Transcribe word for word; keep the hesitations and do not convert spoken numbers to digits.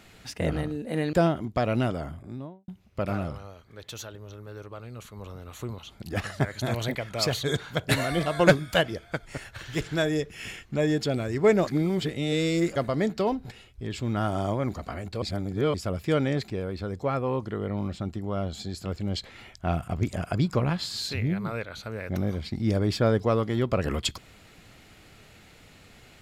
Es que no, en el... En el... Para nada, ¿no? Para, para nada. nada. De hecho, salimos del medio urbano y nos fuimos donde nos fuimos. Ya. O sea, que estamos encantados. O sea, de manera voluntaria. Que nadie, nadie echa a nadie. Bueno, no sé, eh, campamento es una, bueno, un campamento. Se han ido instalaciones que habéis adecuado. Creo que eran unas antiguas instalaciones avícolas. Sí, ¿sí? Ganaderas. Había de ganaderas, sí. Y habéis adecuado aquello para que los chicos